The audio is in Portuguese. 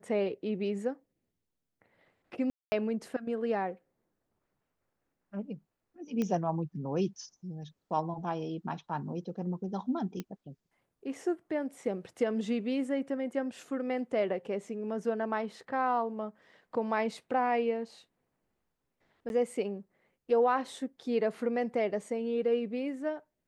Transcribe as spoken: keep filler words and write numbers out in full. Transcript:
é Ibiza, que me é muito familiar. Sério? Mas Ibiza não há muito noite, acho que o pessoal não vai aí mais para a noite, eu quero uma coisa romântica. Pronto. Isso depende sempre. Temos Ibiza e também temos Formentera, que é assim uma zona mais calma, com mais praias. Mas é assim, eu acho que ir a Formentera sem ir a Ibiza